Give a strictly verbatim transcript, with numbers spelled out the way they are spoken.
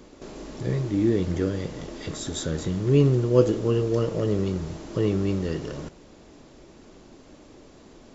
then do you enjoy exercising you mean what do what what what you mean what you mean that uh